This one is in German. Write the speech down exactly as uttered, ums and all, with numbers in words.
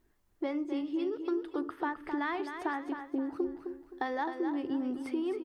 Wenn Sie Hin- und Rückfahrt gleichzeitig buchen, erlassen wir Ihnen zehn